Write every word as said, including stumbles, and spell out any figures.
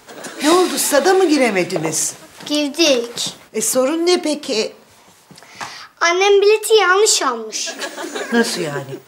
Ne oldu? Stada mı giremediniz? Girdik. E sorun ne peki? Annem bileti yanlış almış. Nasıl yani?